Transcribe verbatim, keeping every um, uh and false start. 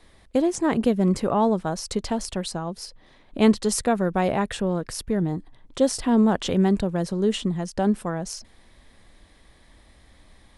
It is not given to all of us to test ourselves and discover by actual experiment just how much a mental resolution has done for us.